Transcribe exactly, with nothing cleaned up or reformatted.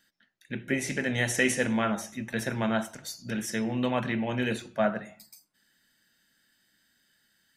El príncipe tenía seis hermanas y tres hermanastros del segundo matrimonio de su padre.